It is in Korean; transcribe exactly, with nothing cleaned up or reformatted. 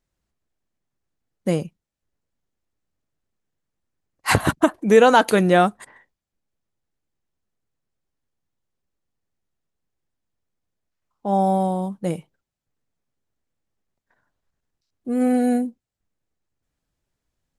네. 늘어났군요. 어, 네. 음,